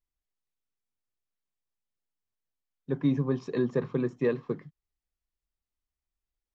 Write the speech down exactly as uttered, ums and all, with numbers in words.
Lo que hizo fue el, el ser celestial fue que